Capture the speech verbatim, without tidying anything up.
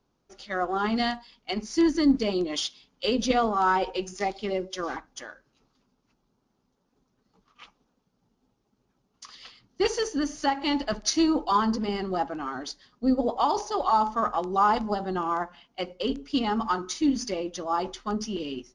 Carolina, and Susan Danish, A G L I Executive Director. This is the second of two on-demand webinars. We will also offer a live webinar at eight p m on Tuesday, July twenty-eighth.